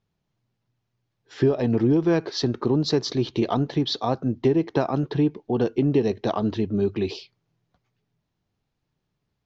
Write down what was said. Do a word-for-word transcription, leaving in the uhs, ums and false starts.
Für ein Rührwerk sind grundsätzlich die Antriebsarten direkter Antrieb oder indirekter Antrieb möglich.